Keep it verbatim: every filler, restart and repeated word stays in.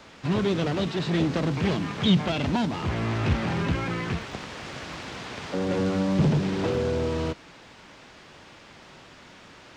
nueve de la noche sin interrupción. Hipernova.